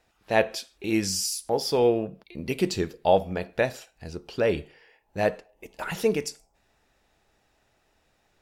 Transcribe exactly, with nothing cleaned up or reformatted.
that is also indicative of Macbeth as a play. That it, I think it's